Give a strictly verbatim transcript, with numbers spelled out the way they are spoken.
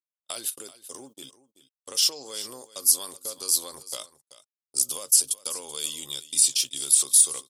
Альфред Рубель прошел войну от звонка до звонка с двадцать второго июня тысяча девятьсот сорок